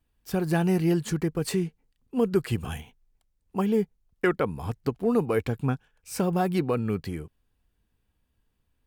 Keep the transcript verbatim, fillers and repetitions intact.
Sir, जाने rail छुटेपछि म दुःखी भएँ। मैले एउटा महत्त्वपूर्ण बैठकमा सहभागी बन्नु थियो।